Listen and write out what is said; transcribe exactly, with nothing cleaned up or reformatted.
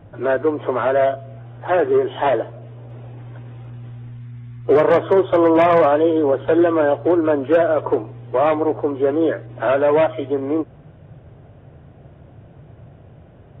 ما دمتم على هذه الحالة. والرسول صلى الله عليه وسلم يقول: من جاءكم وأمركم جميع على واحد منكم